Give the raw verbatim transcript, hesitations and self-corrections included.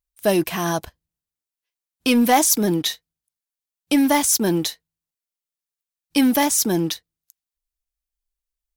Vocab. Investment, investment, investment.